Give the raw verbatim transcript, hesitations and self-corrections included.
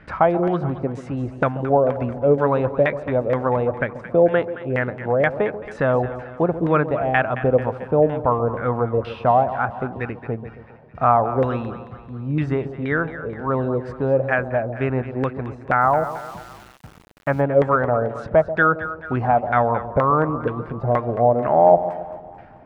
titles, we can see some more of these overlay effects. We have overlay effects filmic and graphic. So what if we wanted to add a bit of a film burn over this shot? I think that it could uh, really use it here. It really looks good, has that vintage looking style. And then over in our inspector, we have our burn that we can toggle on and off.